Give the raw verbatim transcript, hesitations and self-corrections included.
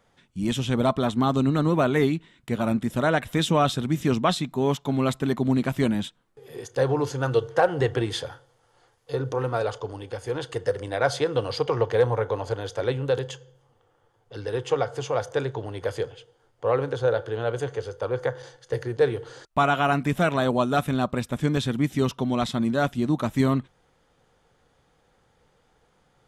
Y eso se verá plasmado en una nueva ley que garantizará el acceso a servicios básicos como las telecomunicaciones. Está evolucionando tan deprisa el problema de las comunicaciones que terminará siendo, nosotros lo queremos reconocer en esta ley, un derecho. El derecho al acceso a las telecomunicaciones. Probablemente sea de las primeras veces que se establezca este criterio. Para garantizar la igualdad en la prestación de servicios como la sanidad y educación,